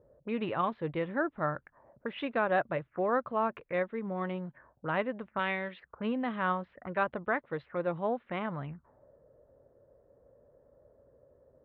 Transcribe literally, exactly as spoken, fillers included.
Beauty also did her part, for she got up by four o'clock every morning, lighted the fires, cleaned the house, and got the breakfast for the whole family.